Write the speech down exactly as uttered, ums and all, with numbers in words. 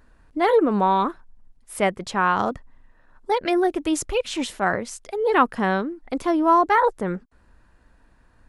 "No, Mamma," said the child. "Let me look at these pictures first, and then I'll come and tell you all about them."